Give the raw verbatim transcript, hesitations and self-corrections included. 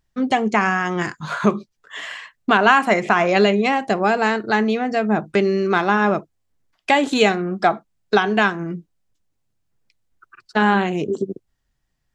มันจางๆอ่ะแบบหม่าล่าใสๆอะไรเงี้ยแต่ว่าร้านร้านนี้มันจะแบบเป็นหม่าล่าแบบใกล้เคียงกับร้านดังใช่